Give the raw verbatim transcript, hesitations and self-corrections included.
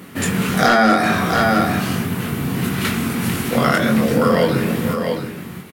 Uh, uh, why in the world?